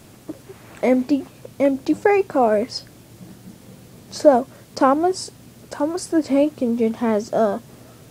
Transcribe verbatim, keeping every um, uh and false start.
empty empty freight cars. So Thomas Thomas the Tank Engine has a